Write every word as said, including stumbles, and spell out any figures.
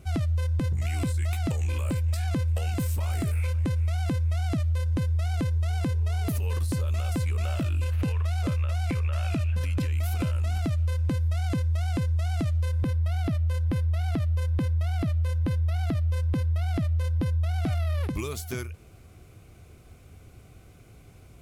Bluster